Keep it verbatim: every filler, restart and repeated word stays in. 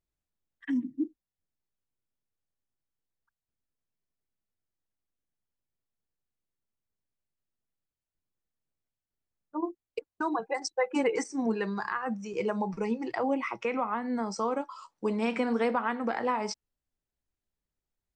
هو ما كانش فاكر اسمه لما قعد ي- لما ابراهيم الاول حكى له عن ساره، وان هي كانت غايبه عنه بقالها عشرين.